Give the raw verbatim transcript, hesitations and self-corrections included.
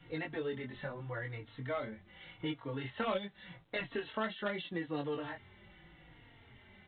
inability to tell him where he needs to go. Equally so, Esther's frustration is levelled at